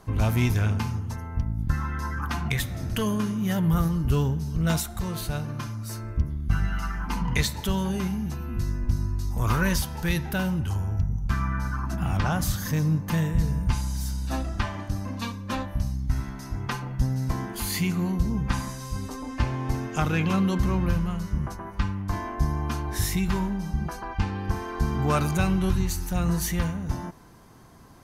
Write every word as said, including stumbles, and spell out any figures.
la vida. Estoy amando las cosas, estoy respetando a las gentes. Sigo arreglando problemas, sigo guardando distancia.